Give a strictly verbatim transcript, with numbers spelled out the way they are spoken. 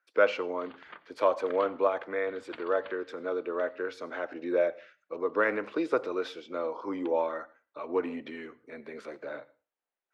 special one to talk to one black man as a director to another director, so I'm happy to do that. But, but Brandon, please let the listeners know who you are, uh, what do you do, and things like that.